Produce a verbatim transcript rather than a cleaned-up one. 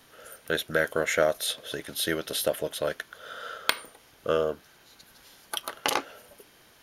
Nice macro shots so you can see what the stuff looks like. Um,